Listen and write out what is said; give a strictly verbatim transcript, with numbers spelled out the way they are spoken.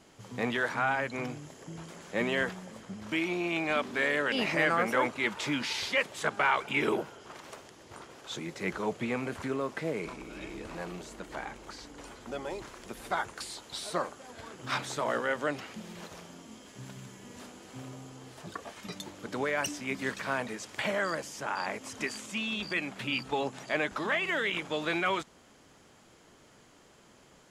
and you're hiding, and you're being up there, and heaven don't give two shits about you. So you take opium to feel okay, and them's the facts. Them ain't the facts, sir. I'm sorry, Reverend. But the way I see it, your kind is parasites, deceiving people, and a greater evil than those